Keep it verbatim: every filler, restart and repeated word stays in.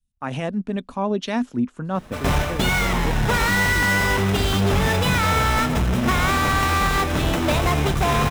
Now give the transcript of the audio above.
I hadn't been a college athlete for nothing.